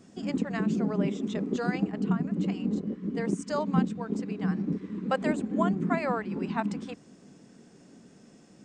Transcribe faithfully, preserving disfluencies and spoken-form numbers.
International relationship during a time of change, there's still much work to be done. But there's one priority we have to keep